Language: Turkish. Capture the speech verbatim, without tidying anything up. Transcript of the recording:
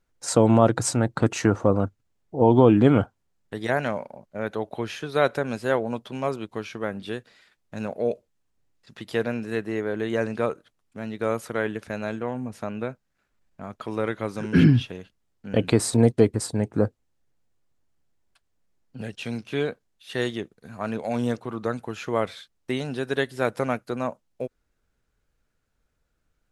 Savunma arkasına kaçıyor falan. O gol değil mi? E Yani o- evet, o koşu zaten mesela unutulmaz bir koşu bence. Yani o spikerin dediği böyle, yani Gal bence Galatasaraylı Fenerli olmasan da ya akılları kazınmış bir şey. Ya Hmm. kesinlikle kesinlikle. Ya çünkü şey gibi, hani Onyekuru'dan koşu var deyince direkt zaten aklına o